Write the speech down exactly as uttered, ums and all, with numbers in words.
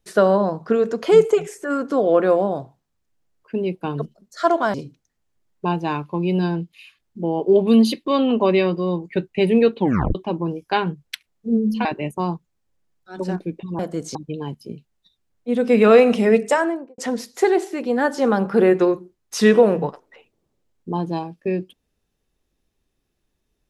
있어. 그리고 또 케이티엑스도 어려워. 그니까. 차로 가야지. 맞아. 거기는 뭐 오 분, 십 분 거리여도 교- 대중교통 못 좋다 보니까 음. 차가 돼서 조금 맞아. 가야 되지. 불편하긴 하지. 이렇게 여행 계획 짜는 게 참 스트레스긴 하지만 그래도 즐거운 것 같아. 맞아. 그